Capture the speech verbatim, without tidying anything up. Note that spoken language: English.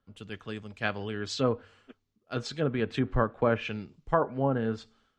to the Cleveland Cavaliers. So it's going to be a two-part question. Part one is,